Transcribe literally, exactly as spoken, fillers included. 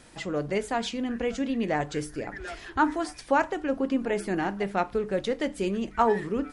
Odessa și în împrejurimile acestuia. Am fost foarte plăcut impresionat de faptul că cetățenii au vrut